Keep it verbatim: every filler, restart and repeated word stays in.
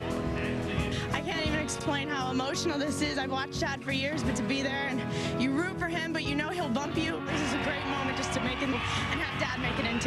I can't even explain how emotional this is. I've watched Chad for years, but to be there and you root for him, but you know he'll bump you. This is a great moment just to make it and have Dad make it into